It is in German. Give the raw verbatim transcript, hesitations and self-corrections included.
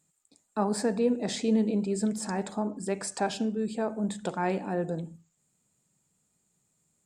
Außerdem erschienen in diesem Zeitraum sechs Taschenbücher und drei Alben.